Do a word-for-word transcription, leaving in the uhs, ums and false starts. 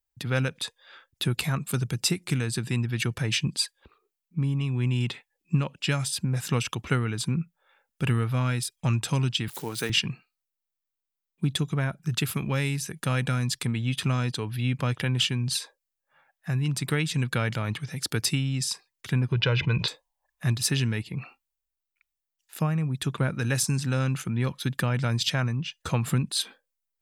developed to account for the particulars of the individual patients, meaning we need not just methodological pluralism, but a revised ontology of causation. We talk about the different ways that guidelines can be utilised or viewed by clinicians, and the integration of guidelines with expertise, clinical judgment, and decision-making. Finally, we talk about the lessons learned from the Oxford Guidelines Challenge conference,